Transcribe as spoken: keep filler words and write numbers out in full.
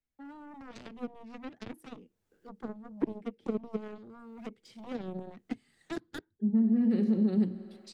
Ah, ele é nível, assim, o povo brinca que ele é um reptiliano, né?